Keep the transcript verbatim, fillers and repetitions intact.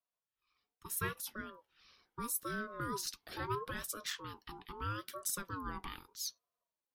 The Saints Run was the most common passage route in American civil romance.